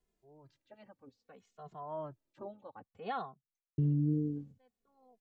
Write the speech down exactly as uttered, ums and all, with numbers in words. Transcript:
집중해서 볼 수가 있어서 좋은 것 같아요. 음, 근데 또